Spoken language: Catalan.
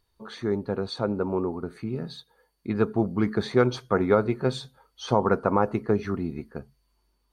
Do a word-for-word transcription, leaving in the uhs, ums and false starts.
Una col·lecció interessant de monografies i de publicacions periòdiques sobre temàtica jurídica.